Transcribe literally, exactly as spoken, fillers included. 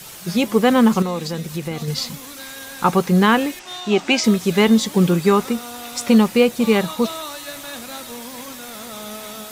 γη που δεν αναγνώριζαν την κυβέρνηση. Από την άλλη, η επίσημη κυβέρνηση Κουντουριώτη, στην οποία κυριαρχούσε